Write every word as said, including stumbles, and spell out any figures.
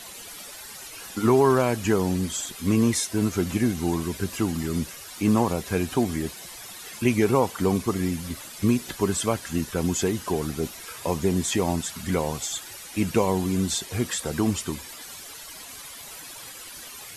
Laura Jones, ministern för gruvor och petroleum i norra territoriet, ligger raklång på rygg mitt på det svartvita mosaikgolvet av venetianskt glas i Darwins högsta domstol.